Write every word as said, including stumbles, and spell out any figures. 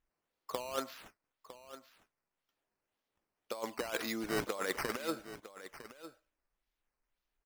conf conf tomcat users.xml